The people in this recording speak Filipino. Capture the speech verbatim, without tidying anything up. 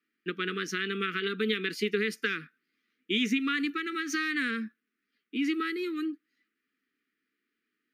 Ano pa naman sana mga kalaban niya? Mercito Gesta. Easy money pa naman sana. Easy money yun.